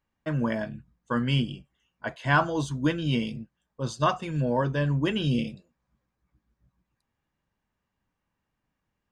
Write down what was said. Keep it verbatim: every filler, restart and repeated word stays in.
And when, for me, a camel's whinnying was nothing more than whinnying.